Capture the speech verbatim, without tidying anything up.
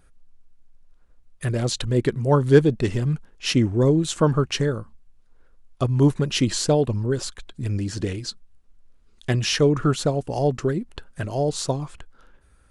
And as to make it more vivid to him, she rose from her chair, a movement she seldom risked in these days, and showed herself all draped and all soft,